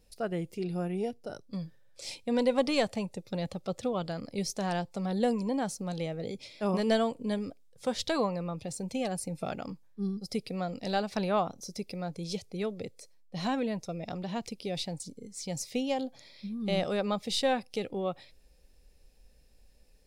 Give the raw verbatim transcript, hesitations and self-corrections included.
dig tillhörigheten. Mm. Ja, men det var det jag tänkte på när jag tappade tråden. Just det här att de här lögnerna som man lever i. Ja. När, när, de, när första gången man presenteras inför dem mm. så tycker man, eller i alla fall jag, så tycker man att det är jättejobbigt. Det här vill jag inte vara med om. Det här tycker jag känns, känns fel. Mm. Eh, och man försöker att